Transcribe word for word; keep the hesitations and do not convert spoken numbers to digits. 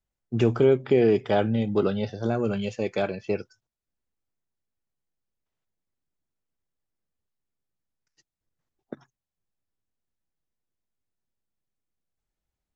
Yo creo que de carne boloñesa, esa es la boloñesa de carne, ¿cierto?